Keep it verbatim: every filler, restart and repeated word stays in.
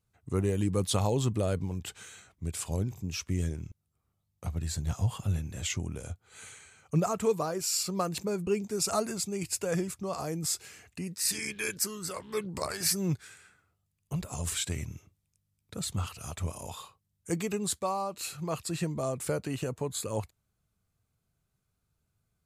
würde er lieber zu Hause bleiben und mit Freunden spielen. Aber die sind ja auch alle in der Schule. Und Arthur weiß, manchmal bringt es alles nichts, da hilft nur eins, die Zähne zusammenbeißen und aufstehen. Das macht Arthur auch. Er geht ins Bad, macht sich im Bad fertig, er putzt auch